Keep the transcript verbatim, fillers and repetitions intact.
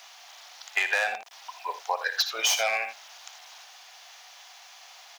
hidden, go for expression,